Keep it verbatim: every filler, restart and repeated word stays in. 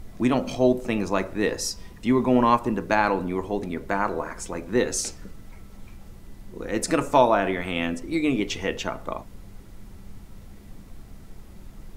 We don't hold things like this. If you were going off into battle and you were holding your battle axe like this, it's gonna fall out of your hands. You're gonna get your head chopped off.